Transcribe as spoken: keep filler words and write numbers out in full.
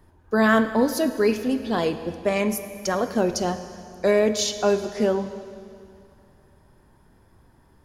Brown also briefly played with bands Delakota, Urge Overkill,